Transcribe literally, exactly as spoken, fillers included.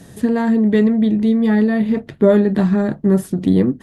Mesela hani benim bildiğim yerler hep böyle daha nasıl diyeyim